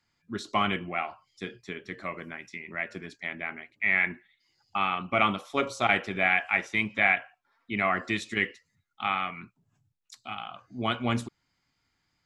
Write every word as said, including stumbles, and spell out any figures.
responded well to, to, to COVID nineteen, right, to this pandemic. And, um, but on the flip side to that, I think that, you know, our district, um, uh, once we